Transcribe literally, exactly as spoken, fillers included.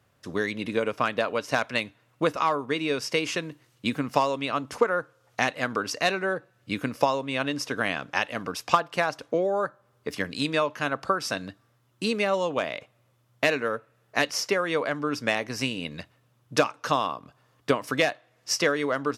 where you need to go to find out what's happening with our radio station. You can follow me on Twitter at Embers Editor. You can follow me on Instagram at Embers Podcast, or if you're an email kind of person, email away, editor at stereo embers magazine dot com. Don't forget, Stereo Embers